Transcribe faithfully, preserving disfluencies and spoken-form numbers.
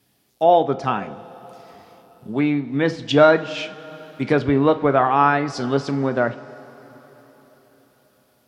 all the time. We misjudge because we look with our eyes and listen with our